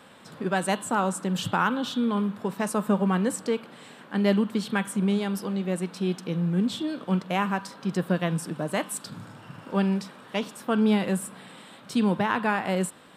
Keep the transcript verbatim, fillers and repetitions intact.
Übersetzer aus dem Spanischen und Professor für Romanistik an der Ludwig-Maximilians-Universität in München. Und er hat die Differenz übersetzt. Und rechts von mir ist Timo Berger. Er ist